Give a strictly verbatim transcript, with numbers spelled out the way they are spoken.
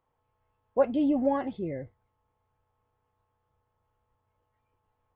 What do you want here?